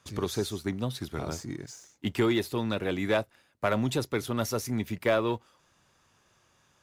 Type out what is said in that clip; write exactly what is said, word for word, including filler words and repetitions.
procesos de hipnosis, ¿verdad? Así es. Y que hoy es toda una realidad. Para muchas personas ha significado